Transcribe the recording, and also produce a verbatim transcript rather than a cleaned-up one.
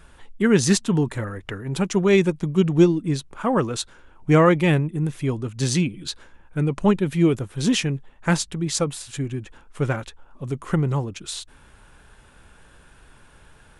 irresistible character in such a way that the good will is powerless, we are again in the field of disease, and the point of view of the physician has to be substituted for that of the criminologist.